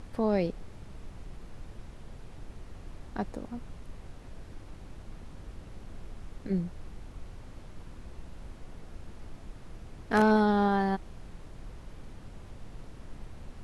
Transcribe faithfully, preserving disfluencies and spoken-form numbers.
ぽい。あとは、うん。あー、